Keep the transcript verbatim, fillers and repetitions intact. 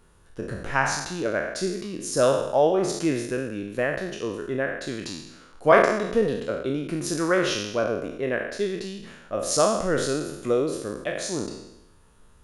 The capacity of activity itself always gives them the advantage over inactivity, quite independent of any consideration whether the inactivity of some persons flows from excellent